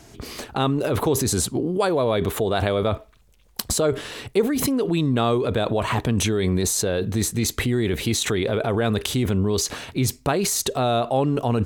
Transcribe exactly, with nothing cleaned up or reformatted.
Um, of course, this is way, way, way before that, however. So everything that we know about what happened during this uh, this this period of history around the Kievan Rus is based uh, on on a